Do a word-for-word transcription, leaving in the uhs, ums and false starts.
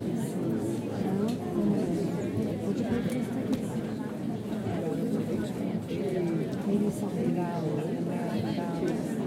Maybe something about